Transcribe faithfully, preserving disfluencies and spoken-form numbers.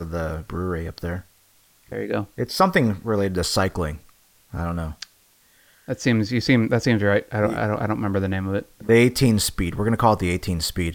the brewery up there. There you go. It's something related to cycling. I don't know. That seems you seem that seems right. I don't I don't I don't remember the name of it. The eighteen speed. We're gonna call it the eighteen speed.